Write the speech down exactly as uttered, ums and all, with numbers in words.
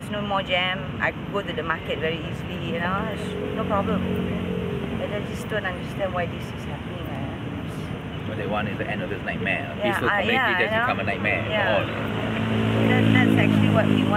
There's no more jam. I could go to the market very easily, you know, it's no problem. But I just don't understand why this is happening. Uh. What they want is the end of this nightmare. Yeah, Peaceful uh, community yeah, doesn't become a nightmare. Yeah. That, that's actually what we want.